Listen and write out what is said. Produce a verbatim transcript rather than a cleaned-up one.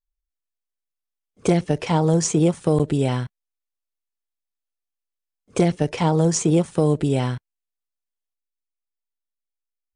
Defecalociophobia. Defecalociophobia.